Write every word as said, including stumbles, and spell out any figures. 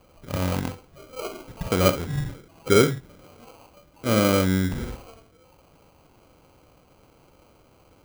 Um, so that was good. Um,